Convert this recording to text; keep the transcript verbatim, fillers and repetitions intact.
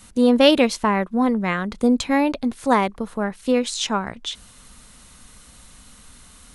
The invaders fired one round, then turned and fled before a fierce charge.